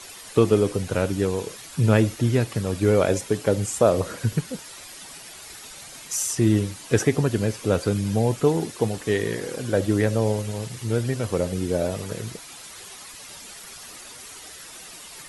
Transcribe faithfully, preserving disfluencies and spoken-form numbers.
Todo lo contrario, no hay día que no llueva, estoy cansado. Sí, es que como yo me desplazo en moto, como que la lluvia no, no, no es mi mejor amiga.